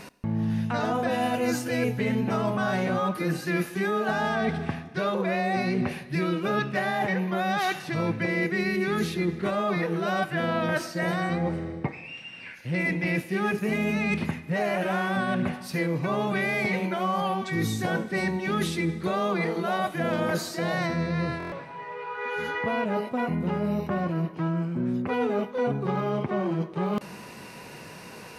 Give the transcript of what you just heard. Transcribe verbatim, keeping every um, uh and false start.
I'm better sleeping on my own, cause if you like the way you look that much, oh baby, you should go and love yourself. And if you think that I'm still holding on to something, you should go and love yourself.